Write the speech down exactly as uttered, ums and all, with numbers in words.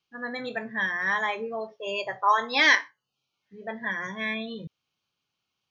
ถ้ามันไม่มีปัญหาอะไรพี่โอเคแต่ตอนเนี้ยมีปัญหาไง